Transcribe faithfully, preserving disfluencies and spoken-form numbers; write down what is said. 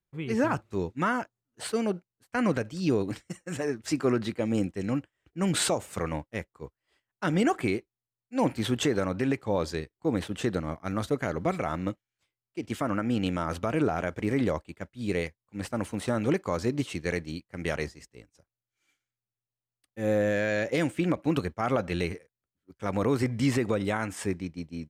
Capito? Esatto, ma sono stanno da Dio psicologicamente, non non soffrono, ecco. A meno che non ti succedano delle cose come succedono al nostro caro Balram, che ti fanno una minima sbarellare, aprire gli occhi, capire come stanno funzionando le cose e decidere di cambiare esistenza. Eh, è un film appunto che parla delle clamorose diseguaglianze di, di, di